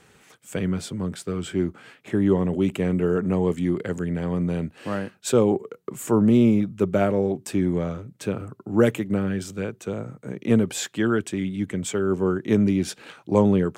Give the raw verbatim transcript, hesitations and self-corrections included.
famous amongst those who hear you on a weekend or know of you every now and then. Right. So for me, the battle to uh, to recognize that uh, in obscurity you can serve, or in these lonelier